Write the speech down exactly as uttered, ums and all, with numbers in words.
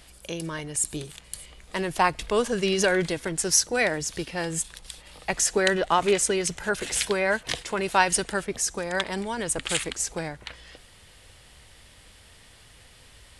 a minus b. And in fact, both of these are a difference of squares, because x squared obviously is a perfect square, twenty-five is a perfect square, and one is a perfect square.